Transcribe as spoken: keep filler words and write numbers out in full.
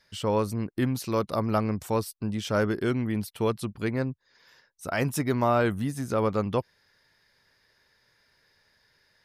Chancen, im Slot am langen Pfosten die Scheibe irgendwie ins Tor zu bringen. Das einzige Mal, wie sie es aber dann doch